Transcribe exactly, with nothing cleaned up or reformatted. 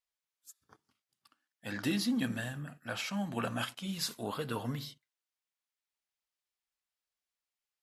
Elle désigne même la chambre où la marquise aurait dormi.